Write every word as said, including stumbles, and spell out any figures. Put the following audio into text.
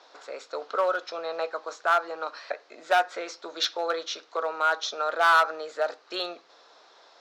ceste. U proračun je nekako stavljeno za cestu Viškovo Riječko, Romačno, Ravni, Zartinj.